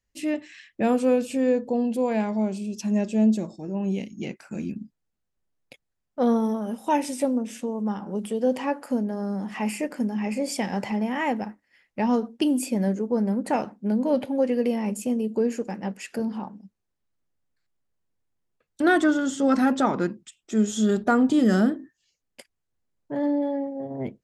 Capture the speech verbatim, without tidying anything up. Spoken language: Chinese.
去，比方说去工作呀，或者是去参加志愿者活动也也可以吗？嗯，话是这么说嘛，我觉得他可能还是可能还是想要谈恋爱吧，然后并且呢，如果能找能够通过这个恋爱建立归属感，那不是更好吗？那就是说他找的就是当地人。嗯，